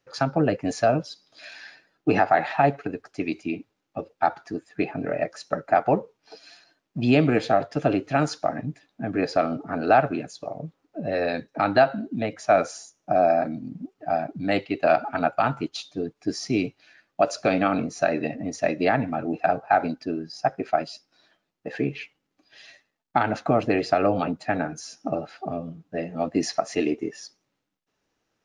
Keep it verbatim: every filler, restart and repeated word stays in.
example, like in sales, we have a high productivity of up to three hundred eggs per couple. The embryos are totally transparent, embryos are, and larvae as well, uh, and that makes us um, uh, make it a, an advantage to to see what's going on inside the inside the animal without having to sacrifice the fish. And of course, there is a low maintenance of, of, the, of these facilities.